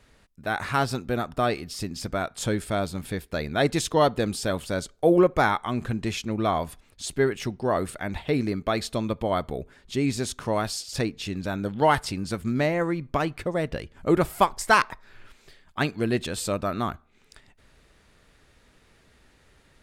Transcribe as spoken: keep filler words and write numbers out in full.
that hasn't been updated since about two thousand fifteen. They describe themselves as all about unconditional love, spiritual growth and healing based on the Bible, Jesus Christ's teachings and the writings of Mary Baker Eddy. Who the fuck's that? I ain't religious, so I don't know.